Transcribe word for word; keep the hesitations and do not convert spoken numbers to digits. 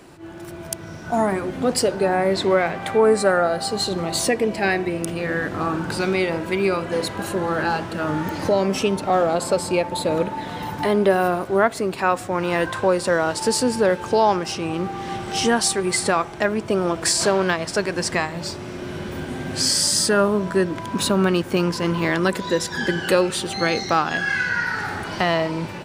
Alright, what's up guys? We're at Toys R Us. This is my second time being here, because um, I made a video of this before at um, Claw Machines R Us, that's the episode. And uh, we're actually in California at a Toys R Us. This is their claw machine, just restocked. Everything looks so nice. Look at this, guys. So good, so many things in here. And look at this, the ghost is right by. And